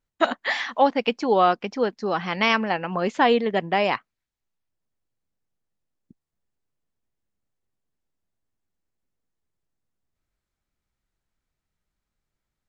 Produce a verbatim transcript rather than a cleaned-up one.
Ô thế cái chùa cái chùa chùa Hà Nam là nó mới xây gần đây à?